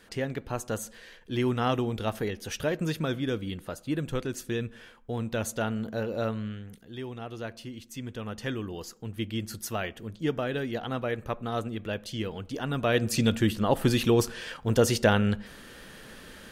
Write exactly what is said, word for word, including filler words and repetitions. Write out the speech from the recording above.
gepasst, dass Leonardo und Raphael zerstreiten sich mal wieder, wie in fast jedem Turtles-Film, und dass dann äh, ähm, Leonardo sagt, hier, ich zieh mit Donatello los und wir gehen zu zweit und ihr beide, ihr anderen beiden Pappnasen, ihr bleibt hier, und die anderen beiden ziehen natürlich dann auch für sich los, und dass sich dann